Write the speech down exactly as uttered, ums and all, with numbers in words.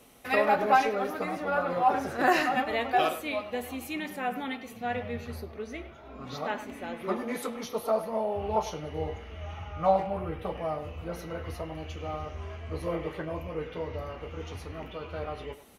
Rekao si da si sinoć saznao neke stvari o bivšoj supruzi. Šta si saznao? Pa nisam ništa saznao loše, nego na odmoru i to, pa ja sam rekao samo neću da zovem dok je na odmoru i to, da pričam sa njom, to je taj razgovor.